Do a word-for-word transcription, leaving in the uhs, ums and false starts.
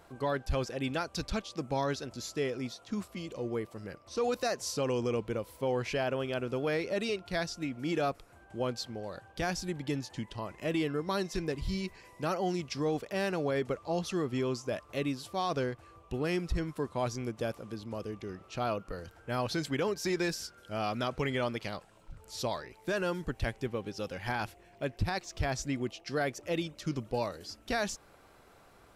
The guard tells Eddie not to touch the bars and to stay at least two feet away from him. So with that subtle little bit of foreshadowing out of the way, Eddie and Cassidy meet up once more. Cassidy begins to taunt Eddie and reminds him that he not only drove Ann away, but also reveals that Eddie's father blamed him for causing the death of his mother during childbirth. Now, since we don't see this, uh, I'm not putting it on the count. Sorry. Venom, protective of his other half, attacks Cassidy, which drags Eddie to the bars. Cass